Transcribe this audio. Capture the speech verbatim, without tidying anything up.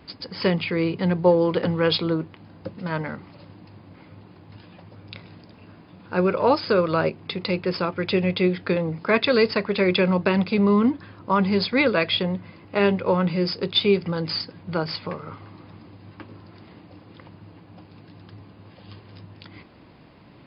century in a bold and resolute manner. I would also like to take this opportunity to congratulate Secretary General Ban Ki-moon on his re-election and on his achievements thus far.